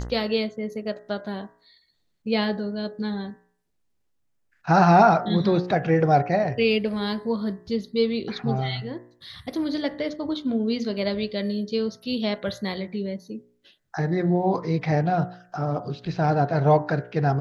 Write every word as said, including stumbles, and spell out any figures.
उसके आगे ऐसे ऐसे करता था, याद होगा अपना। हाँ हाँ, वो तो हाँ, उसका ट्रेडमार्क है। ट्रेडमार्क वो हर जिसमें भी उसमें हाँ जाएगा। अच्छा, मुझे लगता है इसको कुछ मूवीज वगैरह भी करनी चाहिए, उसकी है पर्सनालिटी वैसी। अरे वो एक है ना, अ, उसके साथ आता है रॉक करके नाम